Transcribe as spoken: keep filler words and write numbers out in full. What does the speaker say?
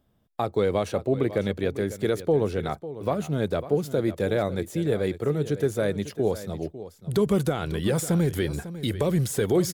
Ako je vaša publika neprijateljski raspoložena, važno je da postavite realne ciljeve i pronađete zajedničku osnovu. Dobar dan, ja sam Edvin i bavim se voice